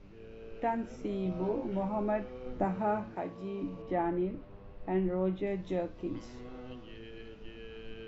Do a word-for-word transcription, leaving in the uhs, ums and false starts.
Tan Sivo, Mohammad Taha Haji Janil, and Roger Jerkins.